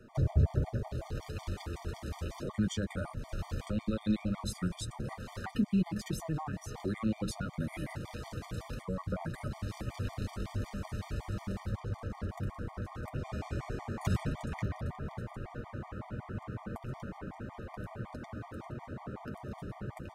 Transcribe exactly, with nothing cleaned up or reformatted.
Welcome to check out. Don't let anyone else through this door. I can be extra civilized. We don't know what's happening here. Walk back up.